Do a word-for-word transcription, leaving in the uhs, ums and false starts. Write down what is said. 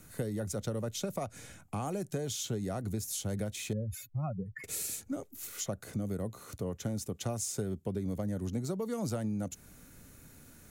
jak zaczarować szefa, ale też jak wystrzegać się wpadek. No, wszak nowy rok to często czas podejmowania różnych zobowiązań, na przykład